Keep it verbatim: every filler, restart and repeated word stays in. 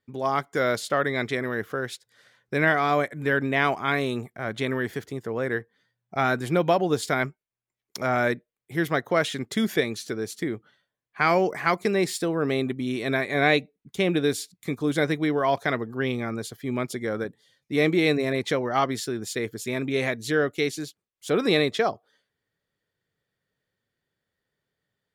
blocked uh, starting on January first. They're now, they're now eyeing uh, January fifteenth or later. Uh, there's no bubble this time. Uh, here's my question. Two things to this too. How how can they still remain to be, and I and I came to this conclusion, I think we were all kind of agreeing on this a few months ago, that the N B A and the N H L were obviously the safest. The N B A had zero cases. So did the N H L.